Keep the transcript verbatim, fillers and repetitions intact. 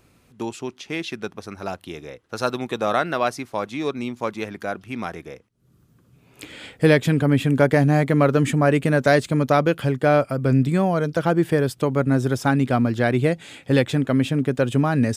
दो सौ छह शिद्दत पसंद हलाक किए गए। तसादुमों के दौरान नवासी फौजी और नीम फौजी एहलकार भी मारे गए। इलेक्शन कमीशन का कहना है कि मरदमशुमारी के नताइज के मुताबिक हल्का बंदियों और इंतखाबी फहरिस्तों पर नजरसानी का अमल जारी है। इलेक्शन कमीशन के तर्जुमान ने